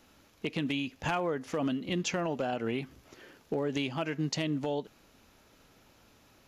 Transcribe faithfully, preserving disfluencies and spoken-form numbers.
It can be powered from an internal battery or the one hundred ten volt